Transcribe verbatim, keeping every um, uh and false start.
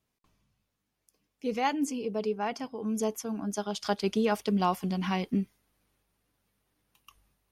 Wir werden Sie über die weitere Umsetzung unserer Strategie auf dem Laufenden halten.